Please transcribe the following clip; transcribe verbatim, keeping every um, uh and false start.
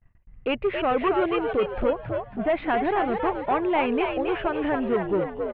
এটি সর্বজনীন তথ্য যা সাধারণত অনলাইনে অনুসন্ধানযোগ্য।